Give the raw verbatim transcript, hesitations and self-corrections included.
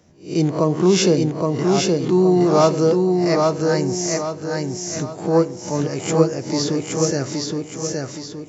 In conclusion, in conclusion, two rather rather lines to quote from the actual episode itself.